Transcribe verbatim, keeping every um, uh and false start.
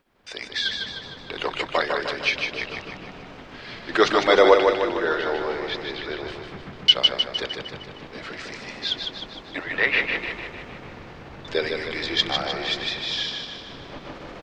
things that occupy our attention. Because no matter what we do, there's always this little something that everything is in relationship. Telling you this is nice, this is